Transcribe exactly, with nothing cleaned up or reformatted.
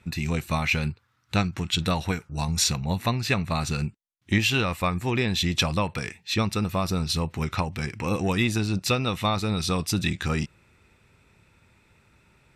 问题会发生，但不知道会往什么方向发生。于是啊，反复练习找到北，希望真的发生的时候不会靠北。我我意思是真的发生的时候自己可以